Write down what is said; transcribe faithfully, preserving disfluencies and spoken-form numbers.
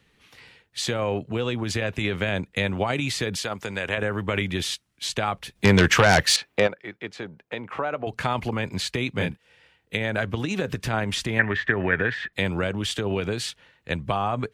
So Willie was at the event, and Whitey said something that had everybody just stopped in their tracks. And it, it's an incredible compliment and statement. And I believe at the time Stan was still with us, and Red was still with us, and Bob